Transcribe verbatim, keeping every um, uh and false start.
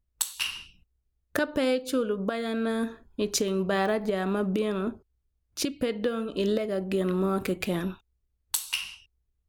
Ka pe iculo banyana i ceng baraja ma bino ci pe dong ilega gin mo keken.